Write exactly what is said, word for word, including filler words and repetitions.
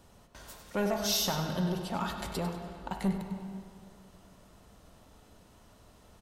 Roedd Osian yn licio actio ac yn